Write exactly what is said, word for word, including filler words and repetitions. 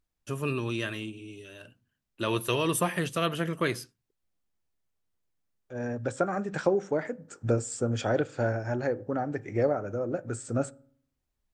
اشوف انه يعني آه، لو اتسوق له صح يشتغل بشكل كويس. آه، بس انا عندي تخوف واحد، بس مش عارف ه- هل هيكون عندك اجابه على ده ولا لا. بس مثلا